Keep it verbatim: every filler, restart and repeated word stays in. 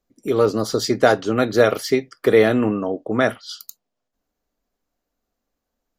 I les necessitats d'un exèrcit creen un nou comerç.